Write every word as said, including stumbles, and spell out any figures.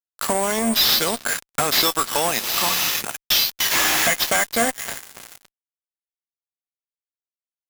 Coins, silk? Oh, silver coins. Coins, nice. X Factor?